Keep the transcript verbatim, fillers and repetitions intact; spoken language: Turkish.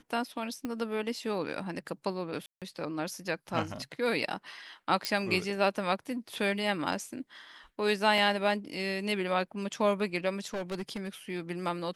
saatten sonrasında da böyle şey oluyor. Hani kapalı oluyor işte, onlar sıcak taze Aha, çıkıyor ya. Akşam gece evet. zaten vakti söyleyemezsin. O yüzden yani ben e, ne bileyim aklıma çorba geliyor ama çorbada kemik suyu bilmem ne, o